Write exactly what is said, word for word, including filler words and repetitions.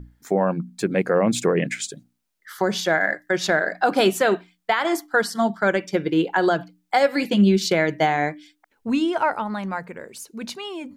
form to make our own story interesting. For sure, for sure. Okay, so that is personal productivity. I loved everything you shared there. We are online marketers, which means